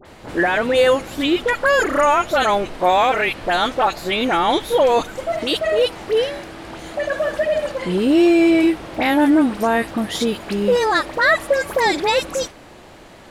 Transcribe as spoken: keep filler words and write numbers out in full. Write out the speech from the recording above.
Meu sítio a carroça não corre tanto assim não, sou. Ih, ela não vai conseguir. Eu aposto no sorvete.